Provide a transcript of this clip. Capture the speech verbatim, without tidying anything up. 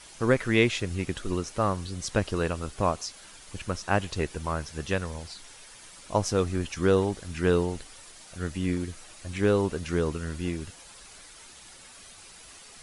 For recreation he could twiddle his thumbs and speculate on the thoughts which must agitate the minds of the generals. Also he was drilled and drilled and reviewed and drilled and drilled and reviewed.